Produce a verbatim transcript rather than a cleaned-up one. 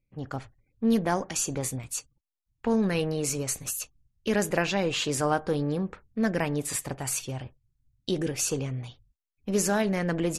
Ников не дал о себе знать. Полная неизвестность и раздражающий золотой нимб на границе стратосферы. Игры Вселенной. Визуальное наблюдение